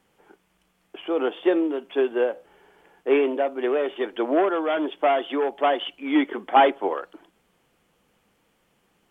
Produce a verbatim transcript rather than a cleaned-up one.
sort of similar to the E N W S. If the water runs past your place, you can pay for it.